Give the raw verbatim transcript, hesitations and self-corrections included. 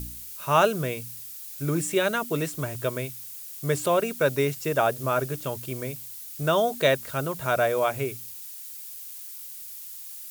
हाल में, Louisiana police महिकमे Missouri प्रदेश जे राॼमार्ग चौकी में नओं क़ैदख़ानो ठाहिरायो आहे।